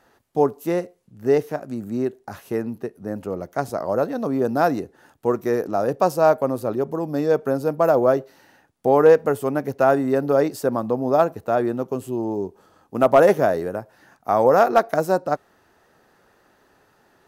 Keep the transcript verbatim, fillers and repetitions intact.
¿por qué deja vivir a gente dentro de la casa? Ahora ya no vive nadie, porque la vez pasada cuando salió por un medio de prensa en Paraguay, pobre persona que estaba viviendo ahí se mandó mudar, que estaba viviendo con su, una pareja ahí, ¿verdad? Ahora la casa está